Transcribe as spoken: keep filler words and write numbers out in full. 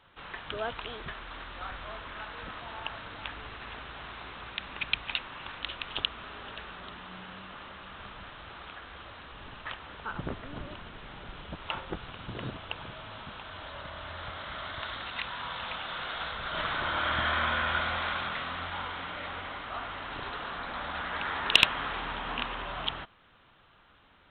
Lucky.